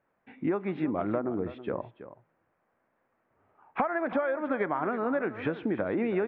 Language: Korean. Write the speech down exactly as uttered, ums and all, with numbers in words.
여기지 말라는 것이죠. 하나님은 저와 여러분들에게 많은 은혜를 주셨습니다. 이미